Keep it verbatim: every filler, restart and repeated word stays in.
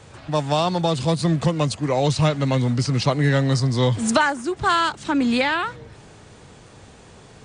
War warm, aber trotzdem konnte man es gut aushalten, wenn man so ein bisschen in den Schatten gegangen ist und so. Es war super familiär.